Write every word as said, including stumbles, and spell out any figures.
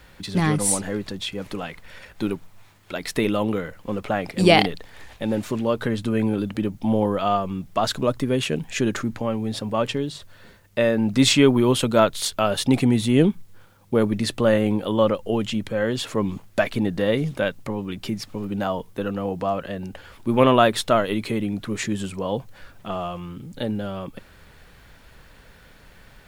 which is nice. A Jordan one Heritage. You have to like do the like stay longer on the plank and yeah. win it. And then Foot Locker is doing a little bit of more um, basketball activation, shoot a three point, win some vouchers. And this year we also got a sneaker museum where we're displaying a lot of O G pairs from back in the day that probably kids probably now they don't know about. And we want to like start educating through shoes as well. Um, and um,